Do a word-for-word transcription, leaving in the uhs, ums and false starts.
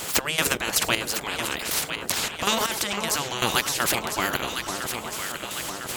three of the best waves of my life. Bow hunting is a lot like surfing Puerto.